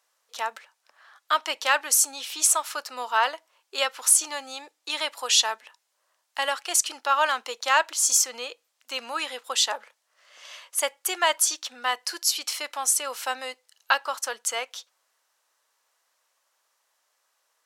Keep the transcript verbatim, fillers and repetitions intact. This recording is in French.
Impeccable. Impeccable signifie sans faute morale et a pour synonyme irréprochable. Alors qu'est-ce qu'une parole impeccable si ce n'est des mots irréprochables? Cette thématique m'a tout de suite fait penser au fameux accord Toltec.